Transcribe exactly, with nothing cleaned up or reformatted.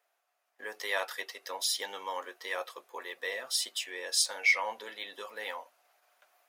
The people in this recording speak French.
Le théâtre était anciennement le théâtre Paul Hébert, situé à Saint-Jean de l'Île d'Orléans.